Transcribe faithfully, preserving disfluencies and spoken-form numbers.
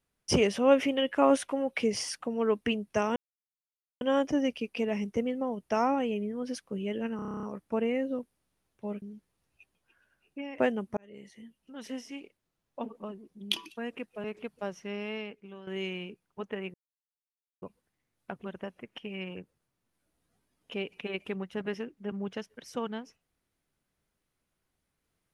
Sí, eso al fin y al cabo es como que es como lo pintaban antes de que, que la gente misma votaba y ahí mismo se escogía el ganador por eso, por Que pues no parece. no sé si, o, o puede que puede que pase lo de, como te digo, acuérdate que, que, que, que muchas veces de muchas personas